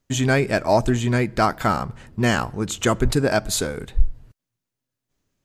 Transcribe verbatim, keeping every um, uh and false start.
Unite at authors unite dot com. Now, let's jump into the episode.